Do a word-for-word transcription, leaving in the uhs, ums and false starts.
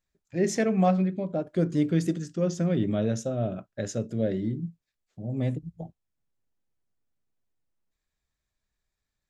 Esse era o máximo de contato que eu tinha com esse tipo de situação aí, mas essa, essa tua aí, um momento.